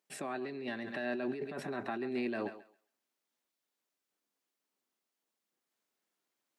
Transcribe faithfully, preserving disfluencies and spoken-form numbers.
بس وعلمني، يعني انت لو جيت مثلا هتعلمني ايه لو